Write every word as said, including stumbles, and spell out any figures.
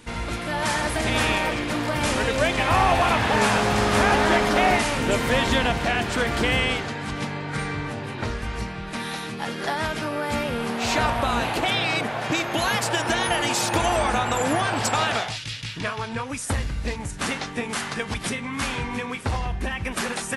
To bring it. Oh, what a pass! Patrick Kane! The vision of Patrick Kane. I love the way. Shot by Kane. He blasted that and he scored on the one-timer. Now I know we said things, did things that we didn't mean, and we fall back into the